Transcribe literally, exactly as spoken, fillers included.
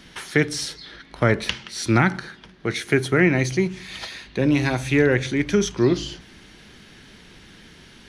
fits quite snug, which fits very nicely. Then you have here actually two screws.